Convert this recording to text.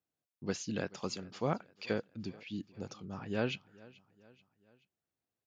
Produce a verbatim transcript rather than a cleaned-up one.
Voici la troisième fois que, depuis notre mariage